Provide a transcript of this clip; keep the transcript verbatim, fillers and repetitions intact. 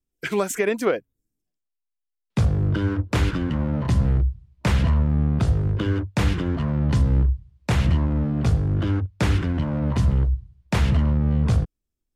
Let's get into it.